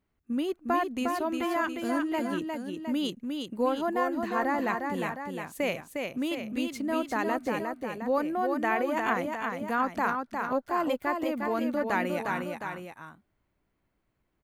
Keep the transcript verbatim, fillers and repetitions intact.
ᱢᱤᱫ ᱵᱟᱨ ᱫᱤᱥᱚᱢ ᱨᱮᱭᱟᱜ ᱟᱹᱱ ᱞᱟᱹᱜᱤᱫ ᱢᱤᱫ ᱜᱚᱲᱦᱚᱱᱟᱱ ᱫᱷᱟᱨᱟ ᱞᱟᱹᱠᱛᱤᱭᱟ ᱥᱮ ᱢᱤᱫ ᱵᱤᱪᱷᱱᱟᱹᱣ ᱛᱟᱞᱟᱛᱮ ᱵᱚᱨᱱᱚᱱ ᱫᱟᱲᱮᱭᱟᱜᱼᱟᱭ ᱜᱟᱶᱛᱟ ᱚᱠᱟ ᱞᱮᱠᱟᱛᱮ ᱵᱚᱱᱫᱚ ᱫᱟᱲᱮᱭᱟᱜᱼᱟ ᱾